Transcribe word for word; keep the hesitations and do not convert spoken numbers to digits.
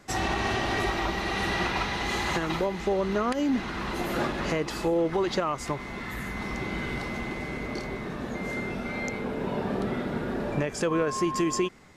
And one four nine, head for Woolwich Arsenal. Next up we got a C two C.